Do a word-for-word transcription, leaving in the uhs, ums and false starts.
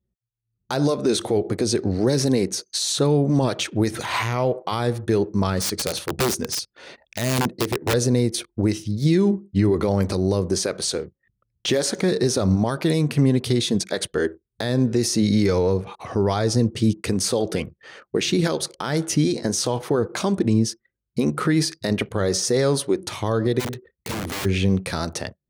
I love this quote because it resonates so much with how I've built my successful business. And if it resonates with you, you are going to love this episode. Jessica is a marketing communications expert and the C E O of Horizon Peak Consulting, where she helps I T and software companies increase enterprise sales with targeted conversion content.